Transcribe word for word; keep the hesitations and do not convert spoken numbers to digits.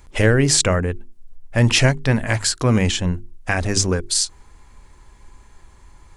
Harry started and checked an exclamation at his lips.